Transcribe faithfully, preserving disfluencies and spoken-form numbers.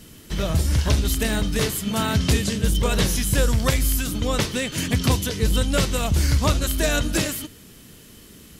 Understand this, my indigenous brother. She said race is one thing and culture is another. Understand this.